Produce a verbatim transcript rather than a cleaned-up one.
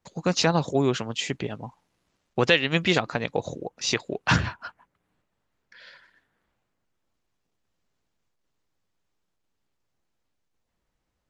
湖跟其他的湖有什么区别吗？我在人民币上看见过湖，西湖。